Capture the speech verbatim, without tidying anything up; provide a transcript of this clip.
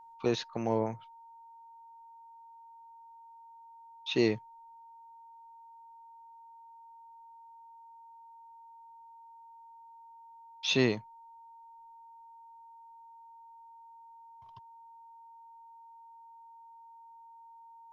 Pues como, sí, sí,